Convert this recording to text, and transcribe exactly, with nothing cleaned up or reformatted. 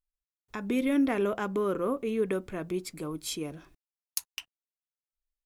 Abirio ndalo aboro iyudo prabich gi auchiel.